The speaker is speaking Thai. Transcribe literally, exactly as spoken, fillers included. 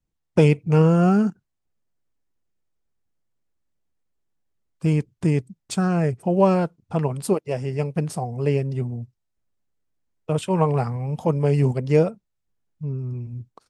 ติดนะติดติดใช่เพราะว่าถนนส่วนใหญ่ยังเป็นสองเลนอยู่แล้วช่วงหลังๆคนมาอยู่กันเยอะอืม